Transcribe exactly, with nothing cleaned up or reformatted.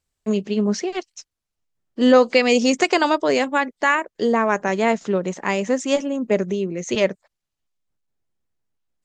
mi primo, ¿cierto? Lo que me dijiste que no me podía faltar, la batalla de flores. A ese sí es la imperdible, ¿cierto?